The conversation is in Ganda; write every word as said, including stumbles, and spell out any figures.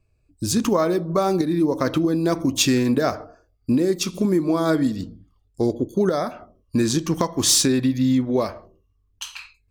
zitwala ebbanga eriri wakati w'ennaku kyenda n'ekikumi mu abiri okukula ne zituuka ku sseeririibwa.